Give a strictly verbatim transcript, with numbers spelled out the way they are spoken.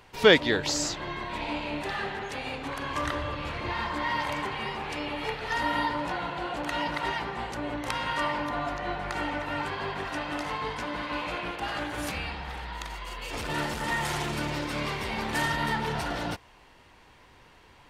figures.